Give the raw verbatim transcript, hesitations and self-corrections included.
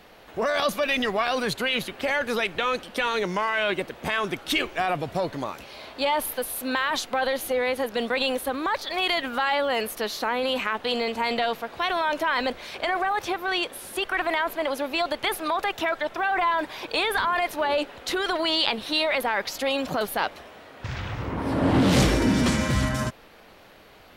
Where else but in your wildest dreams do characters like Donkey Kong and Mario get to pound the cute out of a Pokemon? Yes, the Smash Brothers series has been bringing some much-needed violence to shiny, happy Nintendo for quite a long time, and in a relatively secretive announcement, it was revealed that this multi-character throwdown is on its way to the Wii, and here is our extreme close-up.